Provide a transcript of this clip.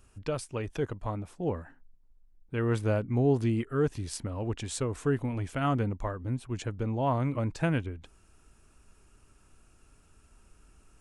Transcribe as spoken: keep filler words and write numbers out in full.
Dust lay thick upon the floor. There was that moldy, earthy smell which is so frequently found in apartments which have been long untenanted.